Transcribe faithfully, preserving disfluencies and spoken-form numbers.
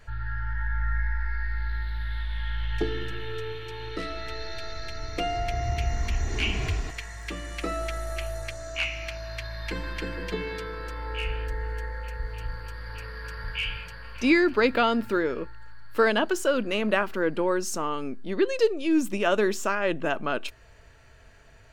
Dear Break On Through, for an episode named after a Doors song, you really didn't use The Other Side that much.